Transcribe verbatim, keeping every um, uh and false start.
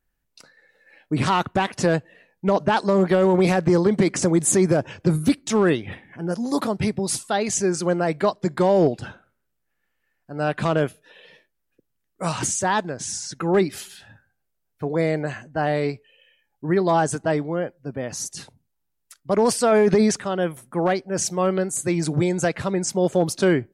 We hark back to not that long ago when we had the Olympics and we'd see the, the victory and the look on people's faces when they got the gold. And the kind of oh, sadness, grief for when they realised that they weren't the best. But also these kind of greatness moments, these wins, they come in small forms too.